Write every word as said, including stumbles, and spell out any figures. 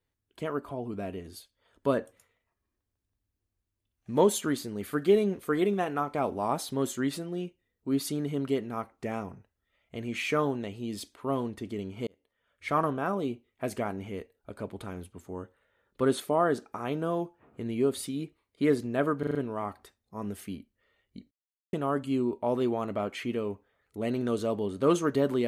Can't recall who that is. But most recently, forgetting forgetting that knockout loss, most recently, we've seen him get knocked down. And he's shown that he's prone to getting hit. Sean O'Malley has gotten hit a couple times before. But as far as I know, in the U F C, he has never been rocked on the feet. You can argue all they want about Chito landing those elbows. Those were deadly